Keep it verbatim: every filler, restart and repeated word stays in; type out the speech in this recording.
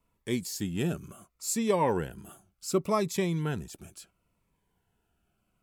H C M, C R M, Supply Chain Management.